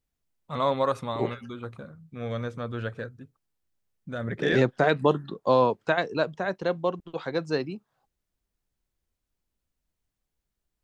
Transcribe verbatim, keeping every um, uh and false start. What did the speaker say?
انا اول مره اسمع اغنيه دوجا كات، مغنيه اسمها دوجا كات دي، ده امريكيه؟ هي بتاعت برضو اه بتاع لا بتاعت راب برضو، حاجات زي دي.